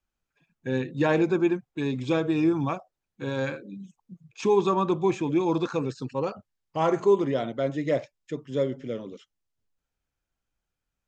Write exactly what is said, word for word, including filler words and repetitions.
E, yaylada benim e, güzel bir evim var. E, Çoğu zaman da boş oluyor. Orada kalırsın falan. Harika olur yani. Bence gel. Çok güzel bir plan olur.